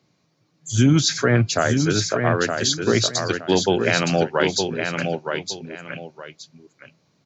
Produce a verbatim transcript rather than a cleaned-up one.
Zoos franchises Zoos are a disgrace to the global animal rights movement.